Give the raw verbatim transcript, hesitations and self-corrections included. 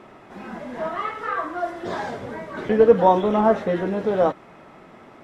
যাতে বন্ধ না হয় সেই জন্য তো